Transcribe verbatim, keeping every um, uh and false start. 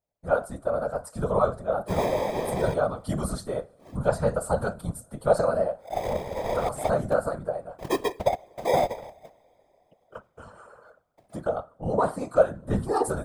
がついたらなんかつきどころ悪くてかなって、次の日あのギブスして昔流行った三角筋つってきましたからね。なんか最ダサいみたいな。っていうか、お前結構あれできないですよね。